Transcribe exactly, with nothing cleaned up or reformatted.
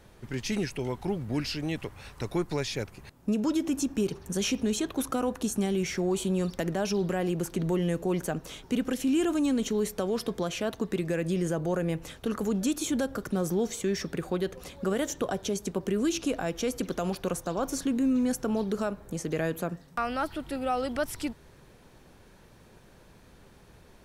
По причине, что вокруг больше нету такой площадки. Не будет и теперь. Защитную сетку с коробки сняли еще осенью. Тогда же убрали и баскетбольные кольца. Перепрофилирование началось с того, что площадку перегородили заборами. Только вот дети сюда, как назло, все еще приходят. Говорят, что отчасти по привычке, а отчасти потому, что расставаться с любимым местом отдыха не собираются. А у нас тут играл и баскетбол.